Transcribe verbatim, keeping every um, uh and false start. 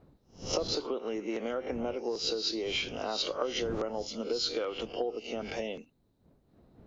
Subsequently, the American Medical Association asked R J Reynolds Nabisco to pull the campaign.